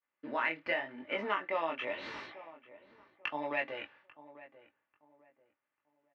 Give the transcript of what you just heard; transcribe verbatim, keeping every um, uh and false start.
What I've done, isn't that gorgeous? Already. Already. Already.